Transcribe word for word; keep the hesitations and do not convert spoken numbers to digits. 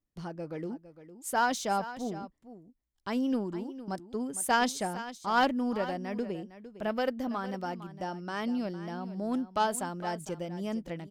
ಭಾಗಗಳು ಸಾ.ಶ. ಪೂ. ಐನೂರು ಮತ್ತು ಸಾ.ಶ. ಆರುನೂರರ ನಡುವೆ ಪ್ರವರ್ಧಮಾನವಾಗಿದ್ದ ಮ್ಯಾನ್ಯುಲ್‌ನ ಮೋನ್ಪಾ ಸಾಮ್ರಾಜ್ಯದ ನಿಯಂತ್ರಣಕ್ಕೆ